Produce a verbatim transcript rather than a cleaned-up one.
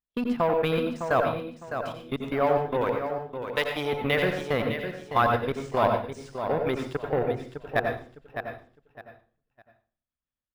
He told me himself, you'd the old boy, that he had never seen either Miss Floyd or Mister Paul.